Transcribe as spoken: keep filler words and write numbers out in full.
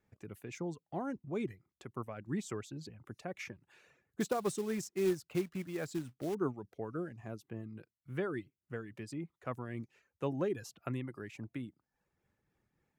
Elected officials aren't waiting to provide resources and protection. Gustavo Solis is KPBS's border reporter and has been very, very busy covering the latest on the immigration beat.